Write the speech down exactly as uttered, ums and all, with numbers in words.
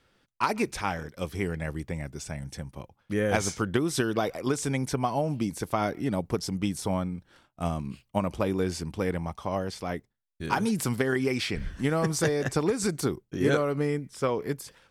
I get tired of hearing everything at the same tempo. Yes. As a producer, like listening to my own beats, if I, you know, put some beats on um, on a playlist and play it in my car, it's like, yeah. I need some variation, you know what I'm saying, to listen to. You yep. know what I mean? So it's,